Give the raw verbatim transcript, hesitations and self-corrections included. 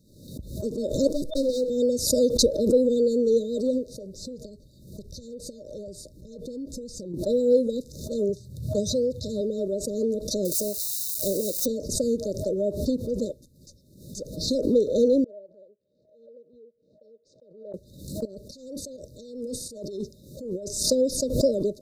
The other thing I want to say to everyone in the audience and to the, the council is I've been through some very rough things the whole time I was on the council, and I can't say that there were people that hurt me any more than all of you folks from the, the council and the city who were so supportive